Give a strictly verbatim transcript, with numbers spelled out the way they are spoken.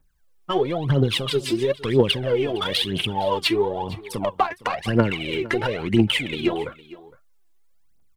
那我用它的时候是直接怼我身上用，还是说就怎么摆摆在那里，跟它有一定距离用呢？